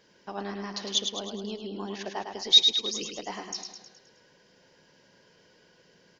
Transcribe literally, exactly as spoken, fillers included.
توانند نتایج بالینی بیماری را در پزشکی توضیح بدهند.